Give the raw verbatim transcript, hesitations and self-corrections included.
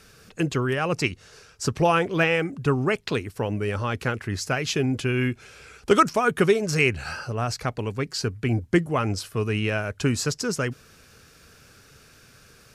into reality, supplying lamb directly from their high country station to the good folk of N Z. The last couple of weeks have been big ones for the uh, two sisters. They